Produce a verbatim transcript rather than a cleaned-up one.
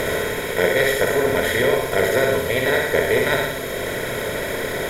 Aquesta formació es denomina catena